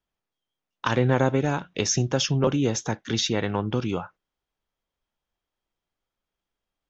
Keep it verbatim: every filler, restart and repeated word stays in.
Haren arabera, ezintasun hori ez da krisiaren ondorioa.